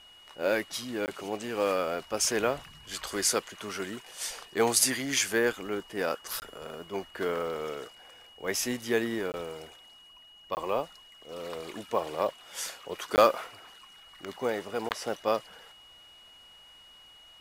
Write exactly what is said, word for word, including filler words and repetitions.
euh, qui, euh, comment dire, euh, passait là. J'ai trouvé ça plutôt joli. Et on se dirige vers le théâtre. Euh, donc, euh, on va essayer d'y aller euh, par là euh, ou par là. En tout cas, le coin est vraiment sympa.